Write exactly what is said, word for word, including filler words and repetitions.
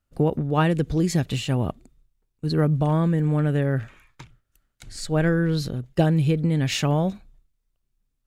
What, why did the police have to show up? Was there a bomb in one of their sweaters, a gun hidden in a shawl?